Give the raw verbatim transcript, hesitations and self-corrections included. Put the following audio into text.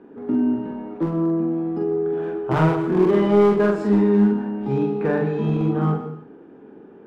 溢れ出す光の